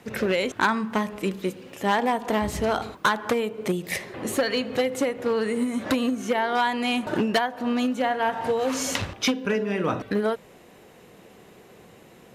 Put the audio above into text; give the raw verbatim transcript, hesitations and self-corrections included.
București. Am participat la traseu atletic. Sărit pe ceturi prin jaloane, dat cu mingea la coș. Ce premiu ai luat? Lot